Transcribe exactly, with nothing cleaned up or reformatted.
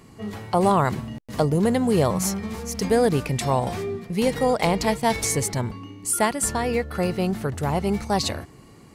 alarm, aluminum wheels, stability control, vehicle anti-theft system. Satisfy your craving for driving pleasure